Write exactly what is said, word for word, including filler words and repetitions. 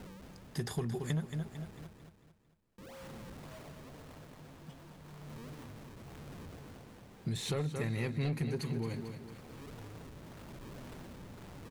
تدخل بقى هنا هنا هنا مش شرط يعني، هي ممكن تدخل بقى هنا.